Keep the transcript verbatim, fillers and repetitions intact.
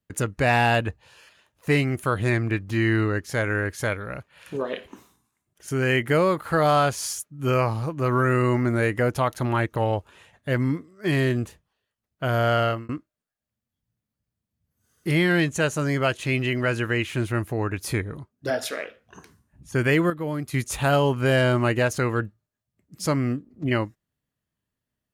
it's a bad thing for him to do, et cetera, et cetera. Right. So they go across the the room and they go talk to Michael, and and um, Aaron says something about changing reservations from four to two. That's right. So they were going to tell them, I guess, over some, you know,